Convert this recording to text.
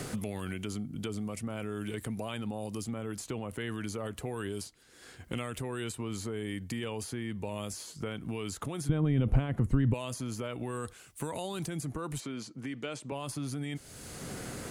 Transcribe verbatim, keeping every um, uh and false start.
Born, it doesn't it doesn't much matter. I combine them all, it doesn't matter. It's still my favorite is Artorias. And Artorias was a D L C boss that was coincidentally in a pack of three bosses that were, for all intents and purposes, the best bosses in the